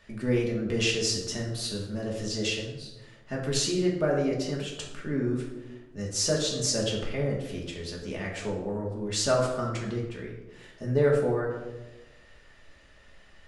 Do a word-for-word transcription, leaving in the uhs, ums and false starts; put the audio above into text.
The great ambitious attempts of metaphysicians have proceeded by the attempt to prove that such and such apparent features of the actual world were self-contradictory, and therefore